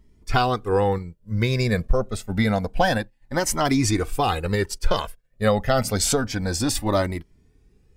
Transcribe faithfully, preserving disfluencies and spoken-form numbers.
talent, their own meaning and purpose for being on the planet. And that's not easy to find. I mean, it's tough. You know, we're constantly searching, is this what I need?